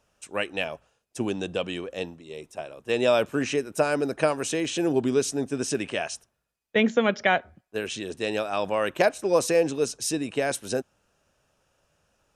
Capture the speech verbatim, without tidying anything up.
right now to win the W N B A title. Danielle, I appreciate the time and the conversation. We'll be listening to the CityCast. Thanks so much, Scott. There she is, Danielle Alvari. Catch the Los Angeles CityCast present.